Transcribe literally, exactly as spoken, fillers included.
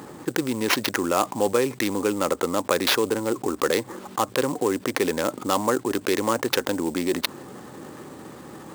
ഇത് വിന്യസിച്ചിട്ടുള്ള മൊബൈൽ ടീമുകൾ നടത്തുന്ന പരിശോധനകൾ ഉൾപ്പെടെ അത്തരം ഒഴിപ്പിക്കലിന് നമ്മൾ ഒരു പെരുമാറ്റച്ചട്ടം രൂപീകരിച്ചു.